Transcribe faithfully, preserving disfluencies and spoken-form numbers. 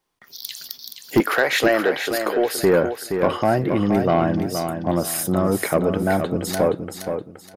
He crash-landed his Corsair behind enemy lines on a snow-covered mountain slope.